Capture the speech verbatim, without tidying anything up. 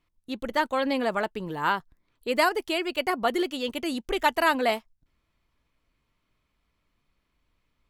இப்படித்தான் குழந்தைங்கள வளப்பீங்களா? ஏதாவது கேள்வி கேட்டா பதிலுக்கு என்கிட்ட இப்படி கத்தறாங்களே.